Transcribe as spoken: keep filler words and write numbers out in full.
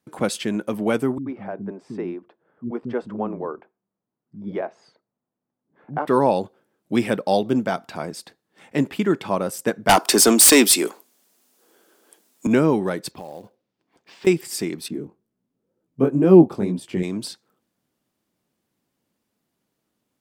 the question of whether we had been saved with just one word: yes. After all, we had all been baptized, and Peter taught us that baptism saves you. No, writes Paul, faith saves you. But no, claims James,